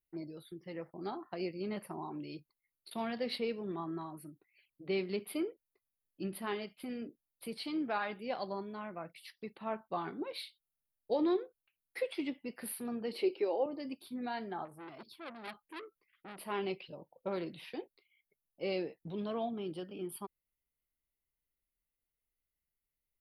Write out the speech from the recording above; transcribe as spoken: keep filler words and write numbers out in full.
ediyorsun telefona. Hayır, yine tamam değil. Sonra da şey bulman lazım. Devletin internetin için verdiği alanlar var. Küçük bir park varmış. Onun küçücük bir kısmında çekiyor. Orada dikilmen lazım. Yani iki adım attın, internet yok. Öyle düşün. Ee, bunlar olmayınca da insan